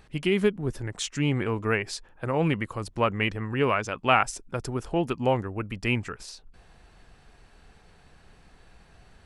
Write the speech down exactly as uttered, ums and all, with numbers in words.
He gave it with an extreme ill grace, and only because blood made him realize at last that to withhold it longer would be dangerous.